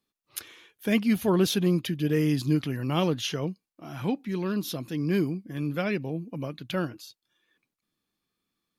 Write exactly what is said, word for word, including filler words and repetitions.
Thank you for listening to today's Nuclear Knowledge Show. I hope you learned something new and valuable about deterrence.